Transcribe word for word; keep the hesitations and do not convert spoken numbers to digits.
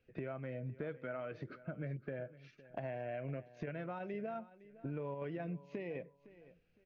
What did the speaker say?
effettivamente, però sicuramente è un'opzione valida. Lo Yangtze